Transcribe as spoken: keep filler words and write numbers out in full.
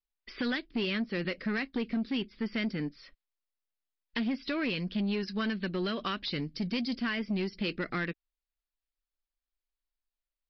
Select the answer that correctly completes the sentence. A historian can use one of the below options to digitize newspaper articles.